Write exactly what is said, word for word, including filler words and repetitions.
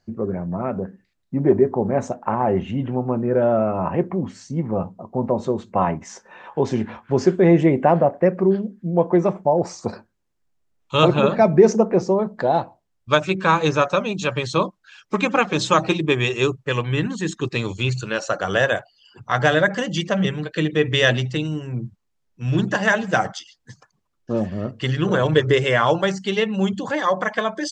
programada, e o bebê começa a agir de uma maneira repulsiva quanto aos seus pais. Ou seja, você foi rejeitado até por um- uma coisa falsa. Olha como a Aham. cabeça da pessoa vai ficar. Vai ficar, exatamente, já pensou? Porque para a pessoa, aquele bebê, eu, pelo menos isso que eu tenho visto nessa galera, a galera acredita mesmo que aquele bebê ali tem muita realidade. Aham. Que ele não é um bebê real, mas que ele é muito real para aquela pessoa.